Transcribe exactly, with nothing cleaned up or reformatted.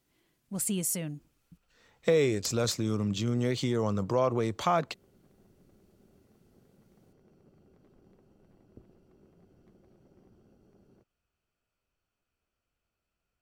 We'll see you soon. Hey, it's Leslie Odom Junior here on the Broadway Podcast.